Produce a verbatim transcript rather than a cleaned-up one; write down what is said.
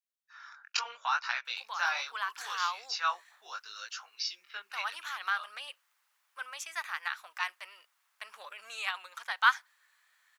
中华台北在无舵雪橇获得重新分配แต่ว่าที่ผ่านมามันไม่มันไม่ใช่สถานะของการเป็นเป็นผัวเป็นเมียมึงเข้าใจปะ